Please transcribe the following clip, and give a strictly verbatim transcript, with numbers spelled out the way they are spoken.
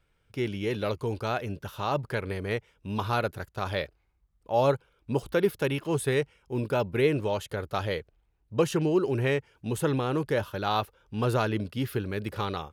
کے لیے لڑکوں کا انتخاب کرنے میں مہارت رکھتا ہے اور مختلف طریقوں سے ان کا برین واش کرتا ہے، بشمول انہیں مسلمانوں کے خلاف مظالم کی فلمیں دکھانا۔